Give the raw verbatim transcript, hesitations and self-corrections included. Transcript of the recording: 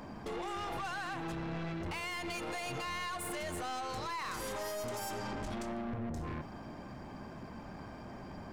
Anything else is a laugh.